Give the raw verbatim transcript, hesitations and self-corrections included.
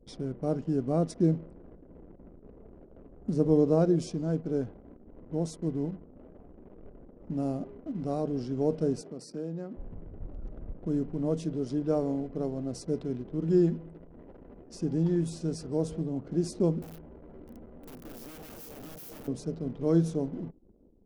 eparhije Bačke, zablagodarivši najpre Gospodu na daru života i spasenja, koju po noći doživljavamo upravo na svetoj liturgiji, sjedinjujući se s Gospodom Hristom, Svetom Trojicom,